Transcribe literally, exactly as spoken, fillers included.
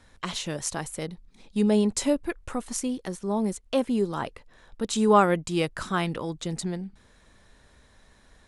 Ashurst, I said, you may interpret prophecy as long as ever you like, but you are a dear, kind old gentleman.